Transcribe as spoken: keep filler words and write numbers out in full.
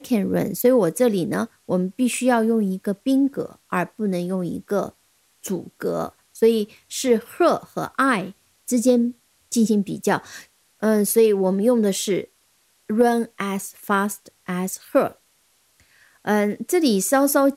can run， 所以我这里呢，我们必须要用一个宾格，而不能用一个主格，所以是 her 和 I 之间进行比较。嗯，所以我们用的是 run as fast as her。嗯，这里稍稍